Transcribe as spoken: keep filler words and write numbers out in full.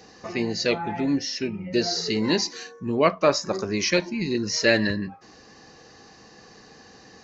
Times akked umsuddes-ines n waṭas n leqdicat idelsanen.